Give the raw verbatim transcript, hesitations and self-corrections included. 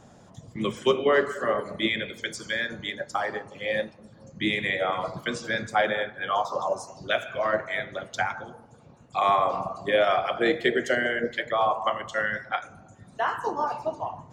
from the footwork, from being a defensive end, being a tight end, and being a um, defensive end, tight end, and also I was left guard and left tackle. Um, yeah, I played kick return, kickoff, punt return. I, That's a lot of football.